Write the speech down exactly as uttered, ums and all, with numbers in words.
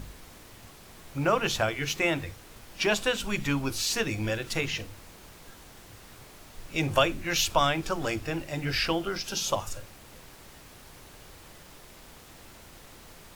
Notice how you're standing, just as we do with sitting meditation. Invite your spine to lengthen and your shoulders to soften.